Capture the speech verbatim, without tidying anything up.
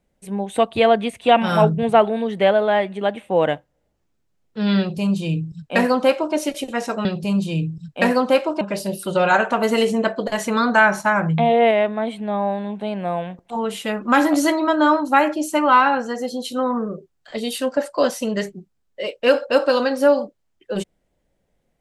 mesmo, só que ela disse que a- Ah, alguns alunos dela ela é de lá de fora. hum, entendi. En- Perguntei porque se tivesse algum. Entendi. en- Perguntei porque, questão de fuso horário, talvez eles ainda pudessem mandar, sabe? É, mas não, não tem não. Poxa, mas não desanima não, vai que, sei lá, às vezes a gente não, a gente nunca ficou assim, des- eu, eu pelo menos eu